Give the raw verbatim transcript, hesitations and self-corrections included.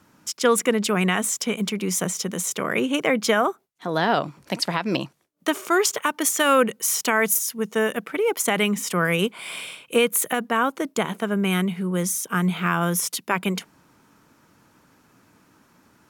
Jill's going to join us to introduce us to this story. Hey there, Jill. Hello. Thanks for having me. The first episode starts with a, a pretty upsetting story. It's about the death of a man who was unhoused back in